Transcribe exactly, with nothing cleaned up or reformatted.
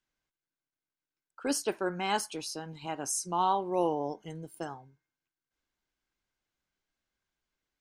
Christopher Masterson had a small role in the film.